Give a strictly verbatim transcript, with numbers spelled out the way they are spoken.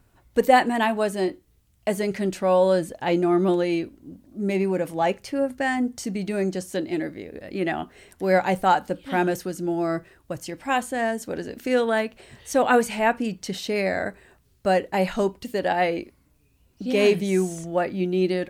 But that meant I wasn't as in control as I normally maybe would have liked to have been, to be doing just an interview, you know, where I thought the yeah. premise was more, what's your process? What does it feel like? So I was happy to share, but I hoped that I yes. gave you what you needed